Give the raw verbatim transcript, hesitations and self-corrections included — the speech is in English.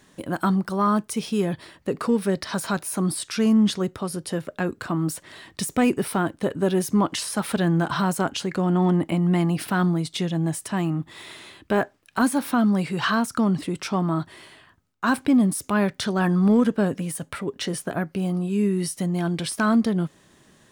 I'm glad to hear that COVID has had some strangely positive outcomes, despite the fact that there is much suffering that has actually gone on in many families during this time. But as a family who has gone through trauma, I've been inspired to learn more about these approaches that are being used in the understanding of